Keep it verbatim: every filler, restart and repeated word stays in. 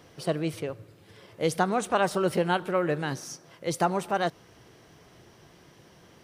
servicio. Estamos para solucionar problemas. Estamos para